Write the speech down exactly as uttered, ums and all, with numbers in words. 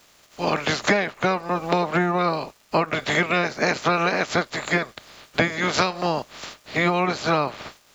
On this game, come not more very well. On the chicken rice as well as extra chicken. Then you some more. He always laugh.